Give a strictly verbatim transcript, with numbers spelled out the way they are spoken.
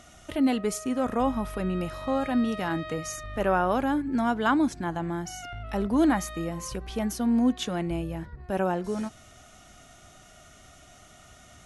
En el vestido rojo fue mi mejor amiga antes, pero ahora no hablamos nada más. Algunos días yo pienso mucho en ella, pero algunos...